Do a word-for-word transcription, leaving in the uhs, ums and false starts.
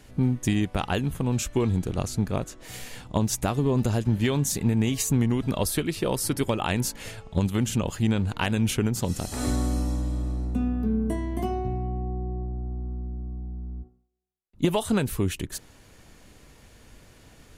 die bei allen von uns Spuren hinterlassen gerade. Und darüber unterhalten wir uns in den nächsten Minuten ausführlich hier aus Südtirol eins und wünschen auch Ihnen einen schönen Sonntag. Ihr Wochenendfrühstück.